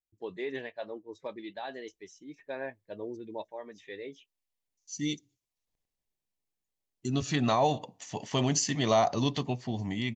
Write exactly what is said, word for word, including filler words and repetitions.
poderes, né? Cada um com sua habilidade, né, específica, né? Cada um usa de uma forma diferente. Sim. E no final fo- foi muito similar. Luta com formiga,